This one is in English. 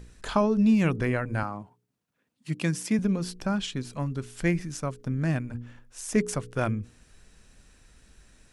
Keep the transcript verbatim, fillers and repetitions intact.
How near they are now! You can see the mustaches on the faces of the men, six of them.